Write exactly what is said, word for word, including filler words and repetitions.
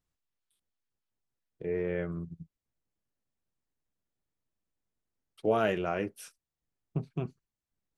Ehm, Twilight.